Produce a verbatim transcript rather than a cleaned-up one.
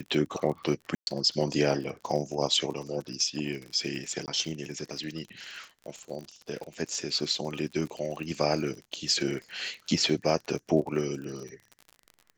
deux grandes puissances mondiales qu'on voit sur le monde ici, c'est, c'est la Chine et les États-Unis. En fait, en fait c'est, ce sont les deux grands rivales qui se, qui se battent pour le, le,